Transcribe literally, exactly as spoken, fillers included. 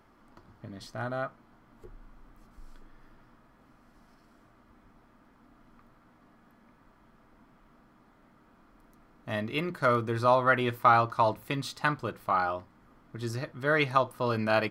Finish that up. And in code, there's already a file called finch template file, which is very helpful in that it